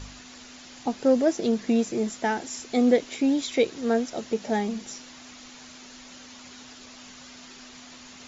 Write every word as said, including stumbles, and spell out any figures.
October's increase in starts ended three straight months of declines.